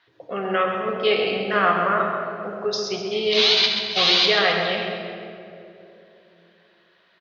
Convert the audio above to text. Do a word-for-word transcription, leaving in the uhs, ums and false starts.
unavuge inama ugusigiye mu bijyanye